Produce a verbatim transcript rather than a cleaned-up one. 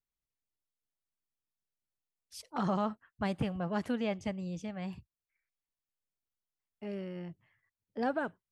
อ๋อหมายถึงแบบว่าทุเรียนชะนีใช่ไหมเออแล้วแบบ